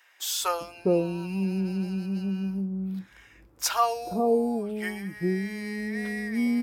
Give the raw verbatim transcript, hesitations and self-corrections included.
春秋雨。